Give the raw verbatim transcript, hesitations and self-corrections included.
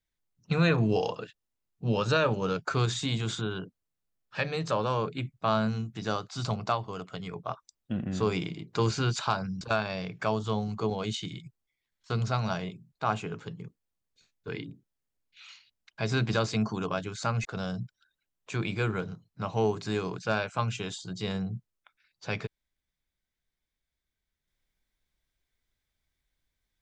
因为我我在我的科系就是还没找到一般比较志同道合的朋友吧，嗯嗯所以都是掺在高中跟我一起升上来大学的朋友，所以还是比较辛苦的吧。就上学可能就一个人，然后只有在放学时间才可以。